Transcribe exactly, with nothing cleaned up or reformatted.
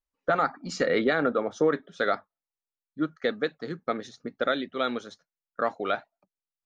Tänak ise ei jäänud oma sooritusega - jutt käib vette hüppamisest, mitte ralli tulemusest - rahule.